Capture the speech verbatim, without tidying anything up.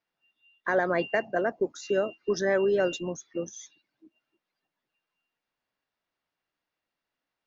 A la meitat de la cocció poseu-hi els musclos.